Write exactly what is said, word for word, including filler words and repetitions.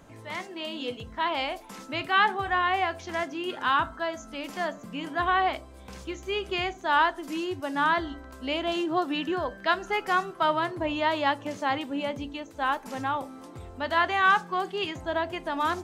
Fan ने ये लिखा है, बेकार हो रहा है अक्षरा जी, आपका स्टेटस गिर रहा है, किसी के साथ भी बना ले रही हो वीडियो, कम से कम पवन भैया या खेसारी भैया जी के साथ बनाओ। बता दें आपको कि इस तरह के तमाम